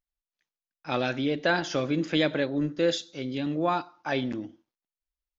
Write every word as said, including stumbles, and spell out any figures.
A la dieta sovint feia preguntes en llengua ainu.